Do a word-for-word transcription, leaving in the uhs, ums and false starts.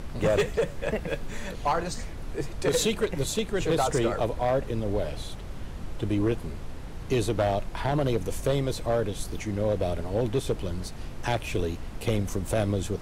Get it. Artists. The secret, the secret history of art in the West to be written is about how many of the famous artists that you know about in all disciplines actually came from families with